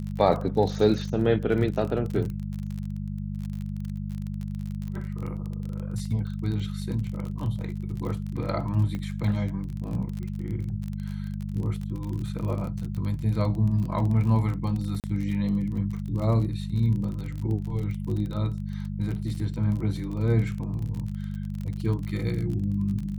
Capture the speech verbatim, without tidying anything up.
Pá, que conselhos também para mim está tranquilo. Pois, assim, coisas recentes, pá, não sei, eu gosto, há músicos espanhóis muito bons, que gosto, sei lá, t- também tens algum, algumas novas bandas a surgirem mesmo em Portugal e assim, bandas boas, de qualidade, tens artistas também brasileiros, como aquele que é o